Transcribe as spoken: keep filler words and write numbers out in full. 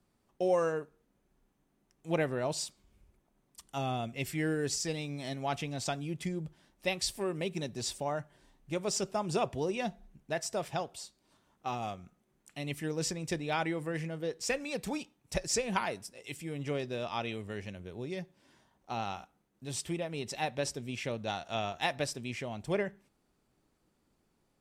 or whatever else. Um, if you're sitting and watching us on YouTube, thanks for making it this far. Give us a thumbs up, will you? That stuff helps. Um, and if you're listening to the audio version of it, send me a tweet. T- say hi if you enjoy the audio version of it, will you? Uh, just tweet at me. It's at Best of V Show. Uh, at Best of V Show on Twitter.